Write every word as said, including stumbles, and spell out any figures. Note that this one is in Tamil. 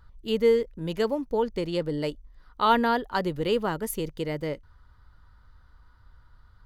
இது மிகவும் போல் தெரியவில்லை, ஆனால் அது விரைவாக சேர்க்கிறது.